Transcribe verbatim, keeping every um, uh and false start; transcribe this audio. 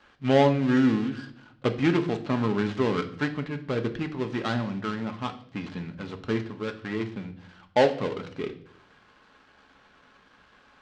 Montrouge, a beautiful summer resort frequented by the people of the island during the hot season as a place of recreation, also escaped.